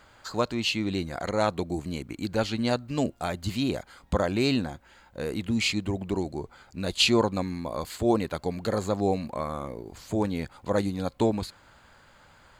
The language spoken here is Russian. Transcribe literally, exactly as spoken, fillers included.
Захватывающее явление, радугу в небе, и даже не одну, а две параллельно э, идущие друг к другу на черном фоне, таком грозовом э, фоне в районе Натомас.